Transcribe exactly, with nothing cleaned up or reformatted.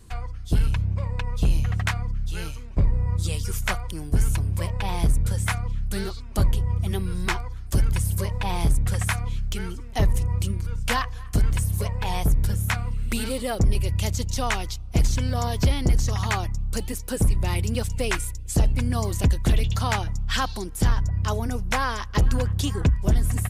Yeah, yeah, yeah. Yeah, you fucking with some wet ass pussy. Bring a bucket and a mop for this wet ass pussy. Give me everything you got for this wet ass pussy. Beat it up, nigga, catch a charge. Extra large and extra hard. Put this pussy right in your face. Swipe your nose like a credit card. Hop on top, I wanna ride. I do a giggle, rolling some